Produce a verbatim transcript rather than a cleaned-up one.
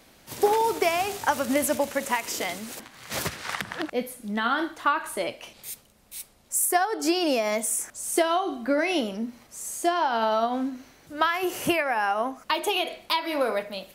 Full day of invisible protection. It's non-toxic. So genius. So green. So my hero. I take it everywhere with me.